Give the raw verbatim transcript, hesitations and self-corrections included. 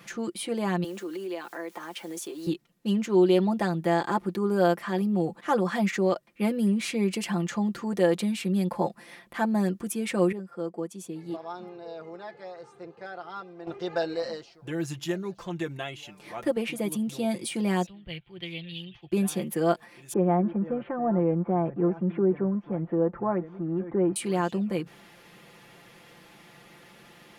出叙利亚民主力量而达成的协议。民主联盟党的阿卜杜勒·卡里姆·哈鲁汉说，人民是这场冲突的真实面孔，他们不接受任何国际协议。特别是在今天，叙利亚东北部的人民普遍谴责，显然成千上万的人在游行示威中谴责土耳其对叙利亚东北